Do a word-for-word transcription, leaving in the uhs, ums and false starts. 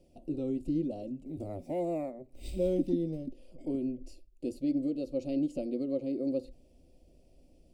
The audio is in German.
Neuseeland. Neuseeland. Und deswegen würde er das wahrscheinlich nicht sagen. Der würde wahrscheinlich irgendwas